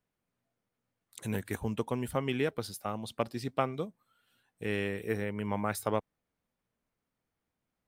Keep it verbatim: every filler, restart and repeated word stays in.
en el que junto con mi familia pues estábamos participando. Eh, eh, mi mamá estaba